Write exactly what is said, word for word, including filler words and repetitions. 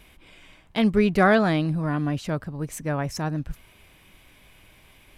And Brie Darling, who were on my show a couple weeks ago, I saw them perform